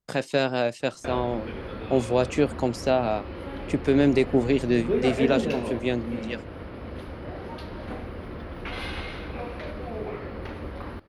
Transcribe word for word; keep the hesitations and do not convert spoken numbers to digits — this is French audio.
préfère euh, faire ça en, en voiture, comme ça, euh, tu peux même découvrir de- des villages comme tu viens de me dire.